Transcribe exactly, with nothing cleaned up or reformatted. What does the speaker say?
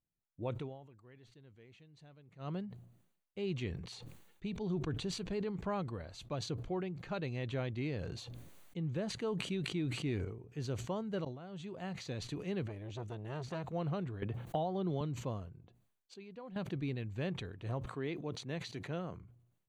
What do all the greatest innovations have in common? Agents, people who participate in progress by supporting cutting-edge ideas. Invesco Q Q Q is a fund that allows you access to innovators of the NASDAQ one hundred all in one fund, so you don't have to be an inventor to help create what's next to come.